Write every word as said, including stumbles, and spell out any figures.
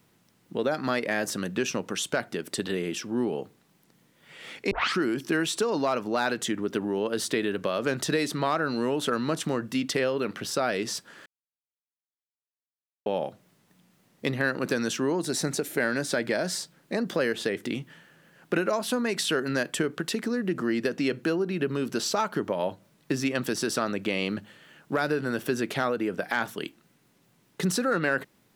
Well, that might add some additional perspective to today's rule. In truth, there is still a lot of latitude with the rule as stated above, and today's modern rules are much more detailed and precise. All. Inherent within this rule is a sense of fairness, I guess, and player safety, but it also makes certain that to a particular degree that the ability to move the soccer ball is the emphasis on the game rather than the physicality of the athlete. Consider American